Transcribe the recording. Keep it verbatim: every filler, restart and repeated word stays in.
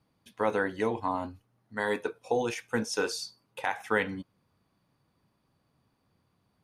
His brother Johann married the Polish princess Catherine.